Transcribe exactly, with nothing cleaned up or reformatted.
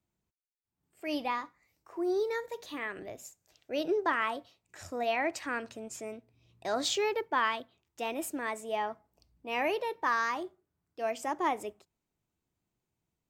Frida, Queen of the Canvas, written by Claire Tompkinson, illustrated by Dennis Mazzio, narrated by Dorsa Puzik.